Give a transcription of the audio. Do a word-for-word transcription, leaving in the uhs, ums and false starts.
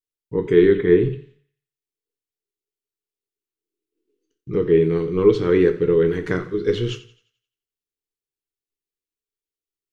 Ok, ok. Ok, no, no lo sabía, pero ven acá. Pues, eso es.